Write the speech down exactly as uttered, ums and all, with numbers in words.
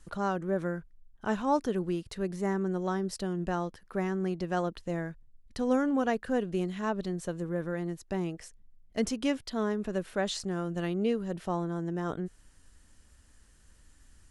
Cloud River, I halted a week to examine the limestone belt grandly developed there, to learn what I could of the inhabitants of the river and its banks, and to give time for the fresh snow that I knew had fallen on the mountain